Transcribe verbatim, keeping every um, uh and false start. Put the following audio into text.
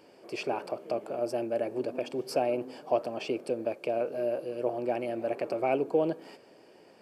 is láthattak az emberek Budapest utcáin, hatalmas égtömbekkel rohangálni embereket a vállukon.